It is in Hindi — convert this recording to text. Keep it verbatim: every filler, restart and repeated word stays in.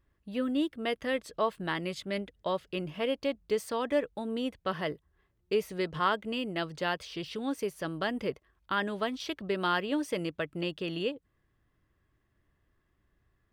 unique methods of management of inherited disorder उम्मीद पहल, इस विभाग ने नवजात शिशुओं से संबंधित आनुवंशिक बीमारियों से निपटने के लिए